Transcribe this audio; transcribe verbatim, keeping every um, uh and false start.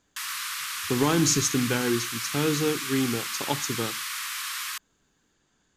The rhyme system varies from terza rima to ottava.